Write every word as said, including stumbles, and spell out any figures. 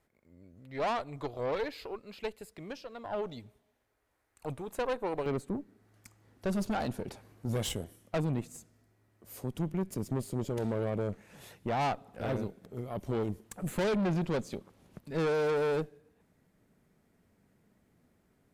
ja, ein Geräusch und ein schlechtes Gemisch an einem Audi. Und du, Zerbrek, worüber redest du? Das, was mir einfällt. Sehr schön. Also nichts. Fotoblitz, jetzt musst du mich aber mal gerade ja, also, äh, abholen. Folgende Situation. Äh,